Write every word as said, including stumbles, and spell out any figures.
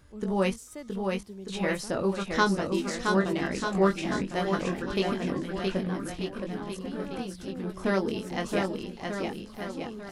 The voice, the voice, the chair so overcome by the extraordinary fortune that had overtaken him and taken him, taken him, clearly as yet, as yet, as yet.